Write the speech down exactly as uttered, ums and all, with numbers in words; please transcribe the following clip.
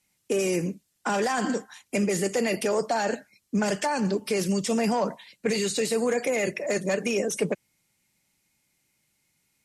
eh, hablando, en vez de tener que votar marcando, que es mucho mejor. Pero yo estoy segura que Edgar Díaz, que